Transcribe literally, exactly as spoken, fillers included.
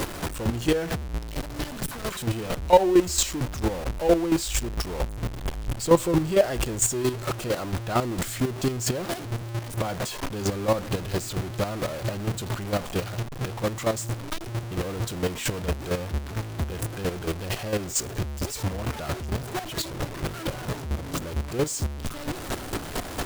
from here to here. Always should draw, always should draw. So from here I can say, okay, I'm done with few things here, but there's a lot that has to be done. I, I need to bring up the, the contrast in order to make sure that the the, the, the, the hands a bit it's more dark. Yeah? Just gonna bring it down like this.